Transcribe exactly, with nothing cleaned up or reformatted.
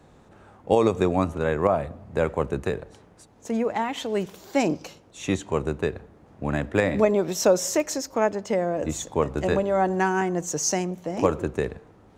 All of the ones that I write, they're cuarteteras. So you actually think... She's cuartetera. When I play... When you're, so six is cuartetera. It's cuartetera. And when you're on nine, it's the same thing? Cuartetera.